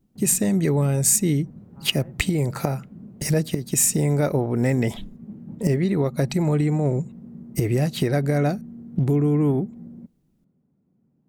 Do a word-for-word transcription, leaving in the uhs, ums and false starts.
Ekisembye wansi kya pinka era kye kisinga obunene. Ebiri wakati mulimu ebya kiragala, bbululu